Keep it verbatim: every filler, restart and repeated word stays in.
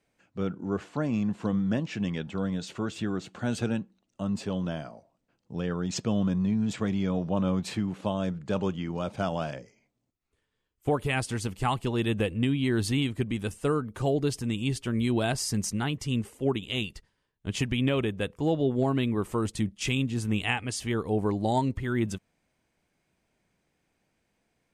but refrained from mentioning it during his first year as president until now. Larry Spillman, News Radio one oh two point five W F L A. Forecasters have calculated that New Year's Eve could be the third coldest in the eastern U S since nineteen forty-eight. It should be noted that global warming refers to changes in the atmosphere over long periods of